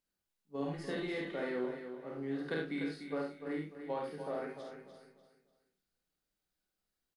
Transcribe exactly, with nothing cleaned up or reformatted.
Vermicelli a trio or musical piece where three voices are in charge.